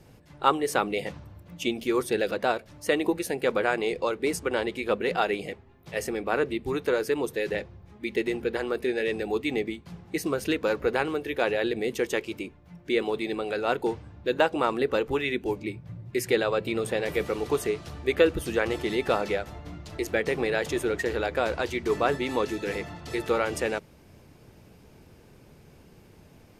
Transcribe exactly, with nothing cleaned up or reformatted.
आमने सामने हैं। चीन की ओर से लगातार सैनिकों की संख्या बढ़ाने और बेस बनाने की खबरें आ रही हैं। ऐसे में भारत भी पूरी तरह से मुस्तैद है। बीते दिन प्रधानमंत्री नरेंद्र मोदी ने भी इस मसले पर प्रधानमंत्री कार्यालय में चर्चा की थी। पीएम मोदी ने मंगलवार को लद्दाख मामले पर पूरी रिपोर्ट ली। इसके अलावा तीनों सेना के प्रमुखों से विकल्प सुझाने के लिए कहा गया। इस बैठक में राष्ट्रीय सुरक्षा सलाहकार अजीत डोभाल भी मौजूद रहे। इस दौरान सेना